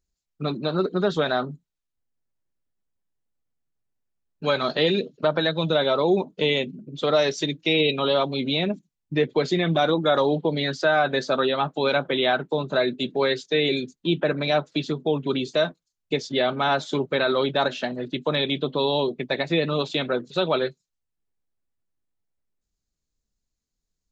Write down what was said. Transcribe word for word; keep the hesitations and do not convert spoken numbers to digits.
¿No, no, no- no te suena? Bueno, él va a pelear contra Garou. Eh, sobra decir que no le va muy bien. Después, sin embargo, Garou comienza a desarrollar más poder a pelear contra el tipo este, el hiper mega fisiculturista que se llama Super Aloy Darshan, el tipo negrito todo, que está casi desnudo siempre. ¿Tú sabes cuál es?